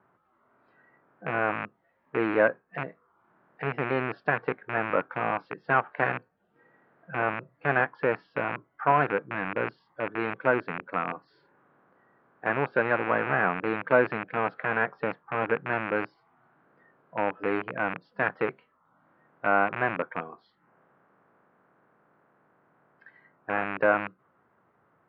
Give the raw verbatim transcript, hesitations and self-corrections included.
Um, the uh, anything in the static member class itself can um, can access um, private members of the enclosing class, and also the other way around. The enclosing class can access private members of the um, static uh, member class. And um,